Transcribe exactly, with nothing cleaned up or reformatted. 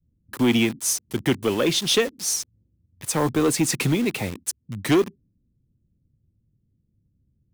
Ingredients for good relationships, it's our ability to communicate. Good